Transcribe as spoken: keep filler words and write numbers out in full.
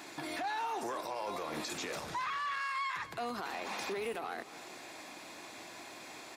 Help! We're all going to jail. Oh, hi. Rated R.